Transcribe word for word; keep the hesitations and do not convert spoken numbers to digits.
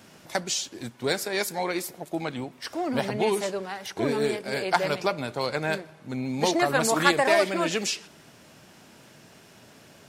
ما تحبش التوانسه يسمعوا رئيس الحكومه اليوم. شكون هم الناس هذوما؟ شكون هم؟ احنا طلبنا تو انا من موقع المسؤوليه بتاعي ما نجمش